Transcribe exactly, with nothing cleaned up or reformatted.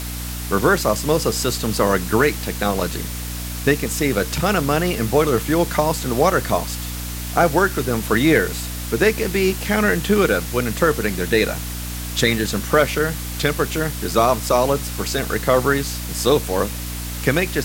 Reverse osmosis systems are a great technology. They can save a ton of money in boiler fuel cost and water cost. I've worked with them for years, but they can be counterintuitive when interpreting their data. Changes in pressure, temperature, dissolved solids, percent recoveries, and so forth can make just